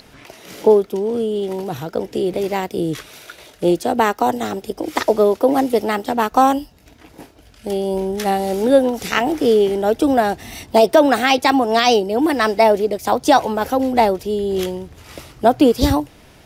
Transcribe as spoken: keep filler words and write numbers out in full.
Cô chú mở công ty đây ra thì, thì cho bà con làm thì cũng tạo công ăn việc làm cho bà con. Thì là lương tháng thì nói chung là ngày công là hai trăm một ngày, nếu mà làm đều thì được sáu triệu, mà không đều thì nó tùy theo.